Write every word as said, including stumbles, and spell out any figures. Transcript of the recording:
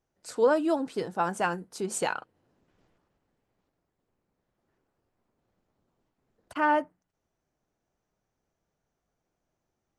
除了用品方向去想，它